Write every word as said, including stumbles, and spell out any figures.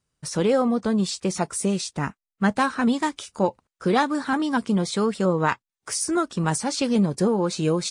それを元にして作成した。また歯磨き粉、クラブ歯磨きの商標は、楠木正成の像を使用し、